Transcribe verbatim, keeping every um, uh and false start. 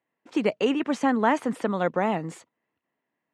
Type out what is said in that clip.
fifty to eighty percent less than similar brands.